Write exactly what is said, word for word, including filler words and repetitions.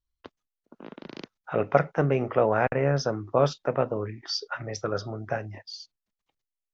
El parc també inclou àrees amb bosc de bedolls, a més de les muntanyes.